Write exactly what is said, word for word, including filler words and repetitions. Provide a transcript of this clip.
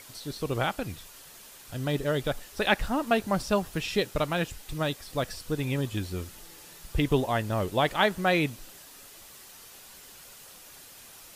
It's just sort of happened. I made Eric die. It's like, I can't make myself for shit, but I managed to make, like, splitting images of people I know. Like, I've made...